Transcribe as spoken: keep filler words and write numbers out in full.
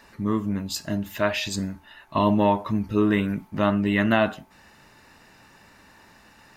movements and fascism are more compelling than the anatomy.